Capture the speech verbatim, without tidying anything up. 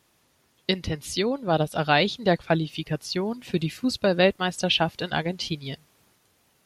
Intention war das Erreichen der Qualifikation für die Fußball-Weltmeisterschaft in Argentinien.